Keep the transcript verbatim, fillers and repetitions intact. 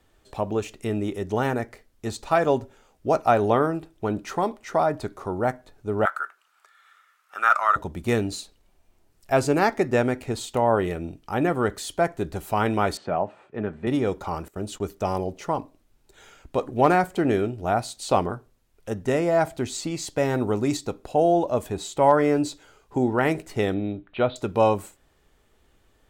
published in The Atlantic, is titled, "What I Learned When Trump Tried to Correct the Record." And that article begins, "As an academic historian, I never expected to find myself in a video conference with Donald Trump. But one afternoon last summer, a day after C-SPAN released a poll of historians who ranked him just above